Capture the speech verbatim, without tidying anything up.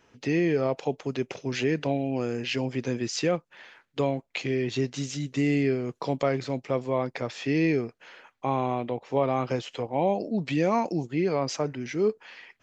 idées à propos des projets dont euh, j'ai envie d'investir. Donc, euh, j'ai des idées euh, comme par exemple avoir un café, euh, un, donc voilà, un restaurant ou bien ouvrir une salle de jeu